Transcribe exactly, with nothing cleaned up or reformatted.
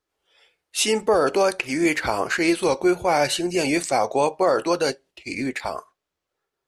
新波尔多体育场是一座规划兴建于法国波尔多的体育场。